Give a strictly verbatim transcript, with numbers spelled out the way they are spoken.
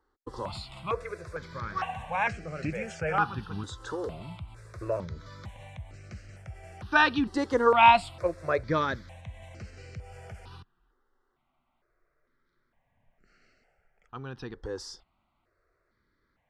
Close. Smokey with the French fries. Flash with the hundred. Did you say the dick was tall? Long. Fag you dick and harass. Oh my god. I'm gonna take a piss.